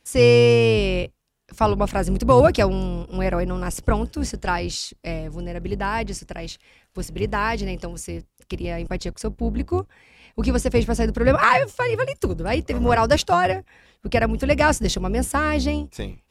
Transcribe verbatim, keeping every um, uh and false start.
Você falou uma frase muito boa, que é um, um herói não nasce pronto. Isso traz é, vulnerabilidade, isso traz possibilidade, né? Então você cria empatia com o seu público. O que você fez pra sair do problema? Ah, eu falei, falei tudo. Aí teve moral da história, o que era muito legal. Você deixou uma mensagem. Sim.